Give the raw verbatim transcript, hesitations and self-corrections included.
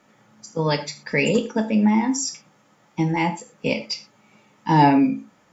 Select Create Clipping Mask, and that's it. Um,